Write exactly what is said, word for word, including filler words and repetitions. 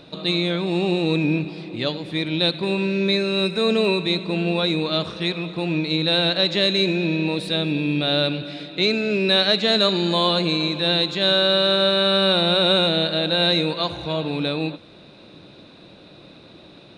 يغفر لكم من ذنوبكم ويؤخركم إلى أجل مسمى إن أجل الله إذا جاء لا يؤخر لو